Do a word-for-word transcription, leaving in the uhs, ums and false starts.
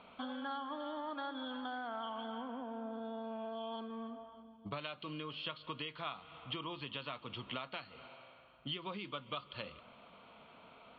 भला तुमने उस शख्स को देखा जो रोज़े जज़ा को झुटलाता है? ये वही बदबख्त है